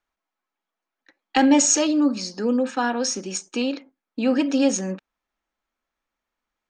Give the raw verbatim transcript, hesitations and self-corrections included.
Amasay n ugezdu n ufaṛus di Styles yugi ad d-yazen takeṛṛust.